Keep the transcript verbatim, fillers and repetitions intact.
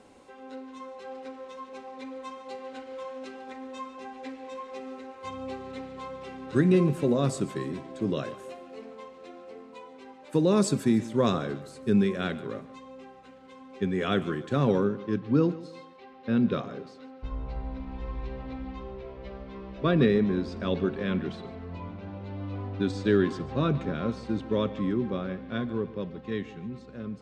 Bringing philosophy to life. Philosophy thrives in the agora. In the ivory tower, it wilts and dies. My name is Albert Anderson. This series of podcasts is brought to you by Agora Publications and